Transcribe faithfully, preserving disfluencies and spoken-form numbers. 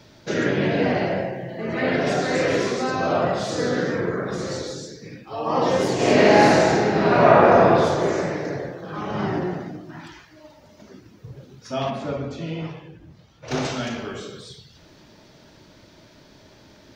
Psalm seventeen, those nine verses.